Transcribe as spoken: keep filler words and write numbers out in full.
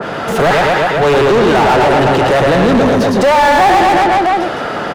ويدل على أن الكتاب لم يمت.